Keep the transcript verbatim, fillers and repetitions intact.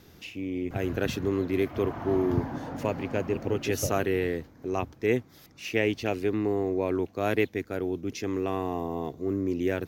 Și a intrat și domnul director cu fabrica de procesare lapte și aici avem o alocare pe care o ducem la un miliard